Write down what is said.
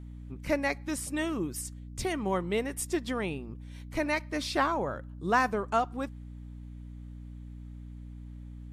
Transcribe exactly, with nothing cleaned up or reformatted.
Connect the snooze, ten more minutes to dream. Connect the shower, lather up with